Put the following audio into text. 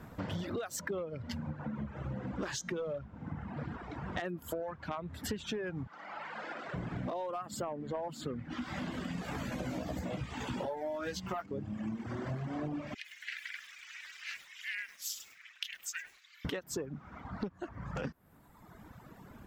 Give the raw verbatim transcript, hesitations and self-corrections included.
Let's go. Let's go. M four competition. Oh, that sounds awesome. Oh, it's crackling. Gets in. Gets in.